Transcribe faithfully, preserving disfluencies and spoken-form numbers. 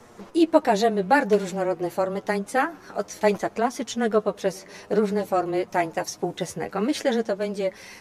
I pokażemy bardzo różnorodne formy tańca, od tańca klasycznego poprzez różne formy tańca współczesnego. Myślę, że to będzie